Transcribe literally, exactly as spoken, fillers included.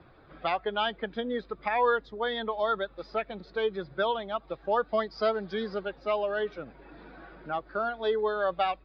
Falcon nine continues to power its way into orbit. The second stage is building up to four point seven G's of acceleration. Now currently we're about